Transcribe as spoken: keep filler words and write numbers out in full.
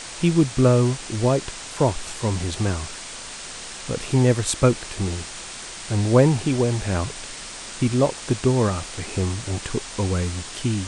He would blow white froth from his mouth, but he never spoke to me, and when he went out, he locked the door after him and took away the key.